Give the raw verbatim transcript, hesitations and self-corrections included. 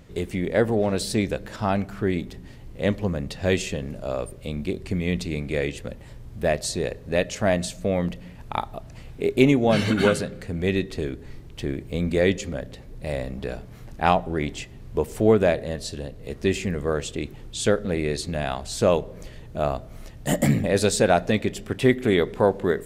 If you ever want to see the concrete implementation of community engagement, that's it. That transformed uh, anyone who wasn't committed to, to engagement and uh, outreach before that incident at this university certainly is now. So, uh, as I said, I think it's particularly appropriate